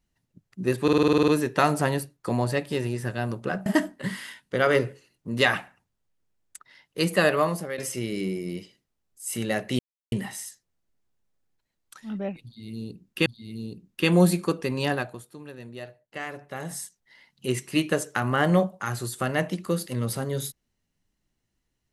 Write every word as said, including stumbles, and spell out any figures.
Después de tantos años, como sea, quiere seguir sacando plata. Pero a ver, ya. Este, a ver, vamos a ver si, si le atinas. A ver. ¿Y ¿Qué, y qué músico tenía la costumbre de enviar cartas escritas a mano a sus fanáticos en los años?